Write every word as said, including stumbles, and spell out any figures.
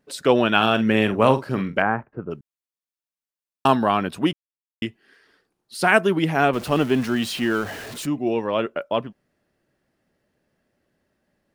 What's going on, man? Welcome back to the I'm Ron. It's week. Sadly, we have a ton of injuries here to go over. A lot of, a lot of people